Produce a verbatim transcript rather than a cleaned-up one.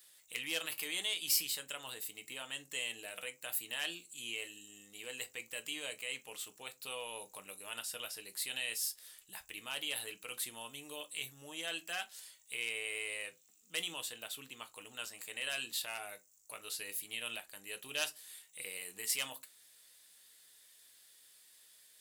el viernes que viene. Y sí, ya entramos definitivamente en la recta final y el nivel de expectativa que hay, por supuesto, con lo que van a ser las elecciones, las primarias del próximo domingo, es muy alta. Eh, venimos en las últimas columnas en general, ya cuando se definieron las candidaturas, eh, decíamos